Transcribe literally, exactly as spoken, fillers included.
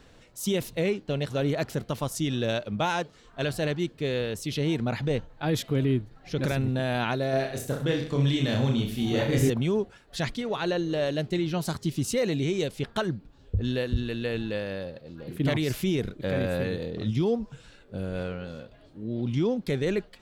سي اف اي تو ناخذ عليه اكثر تفاصيل من بعد. اهلا وسهلا بك سي شهير، مرحبا. عايشك وليد، شكرا نسمي. على استقبالكم لينا هوني في اس ام يو. باش نحكيو على الانتليجنس ارتيفيسيال اللي هي في قلب الكارير فير اليوم، واليوم كذلك